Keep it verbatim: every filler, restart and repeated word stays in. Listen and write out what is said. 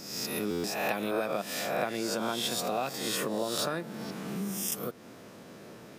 Um, Danny Webber. Danny's a Manchester lad, he's from Longside.